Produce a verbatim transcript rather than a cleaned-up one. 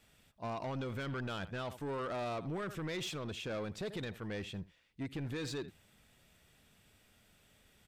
uh, on November ninth. Now, for uh, more information on the show and ticket information, you can visit